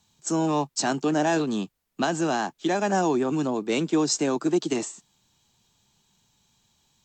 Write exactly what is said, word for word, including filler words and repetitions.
発音をちゃんと習うに、まずはひらがなを読むのを勉強しておくべきです。